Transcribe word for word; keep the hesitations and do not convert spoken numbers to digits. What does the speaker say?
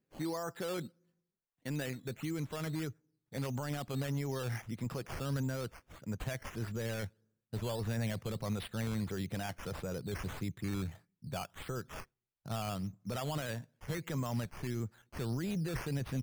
Q R code in the, the pew in front of you, and it'll bring up a menu where you can click sermon notes, and the text is there, as well as anything I put up on the screens, or you can access that at this is c p dot church. Um, but I want to take a moment to, to read this in its